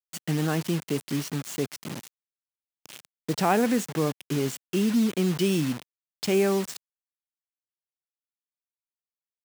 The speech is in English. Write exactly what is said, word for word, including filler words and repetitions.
in the nineteen fifties and sixties. The title of his book is Eden Indeed, Tales